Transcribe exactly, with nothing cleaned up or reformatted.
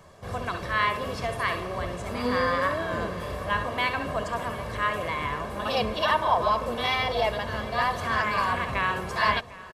คนหนองคายที่มีเชื้อสายยวนใช่ไหมคะแล้วคุณแม่ก็เป็นคนชอบทำกับข้าวอยู่แล้วเห็นที่อ้ำบอกว่าคุณแม่เรียนมาทางด้านชาติกรรม